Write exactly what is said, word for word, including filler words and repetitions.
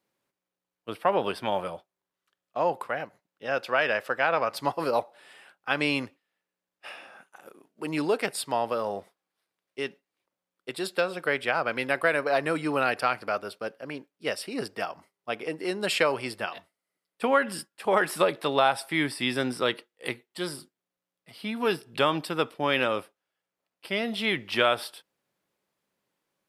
was probably Smallville. Oh, crap. Yeah, that's right. I forgot about Smallville. I mean, when you look at Smallville, it it just does a great job. I mean, now granted, I know you and I talked about this, but I mean, yes, he is dumb. Like in, in the show, he's dumb. Towards towards like the last few seasons, like it just he was dumb to the point of, can't you just